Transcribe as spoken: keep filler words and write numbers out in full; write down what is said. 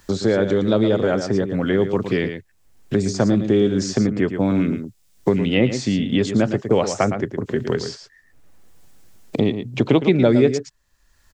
O sea, yo en la vida real sería como Leo porque precisamente él se metió con, con mi ex y, y eso me afectó bastante porque pues eh, yo creo que en la vida